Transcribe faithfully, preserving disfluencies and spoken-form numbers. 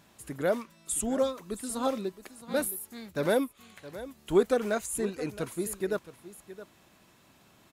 انستجرام صوره بتظهر لك بس. تمام تمام. تويتر نفس الانترفيس كده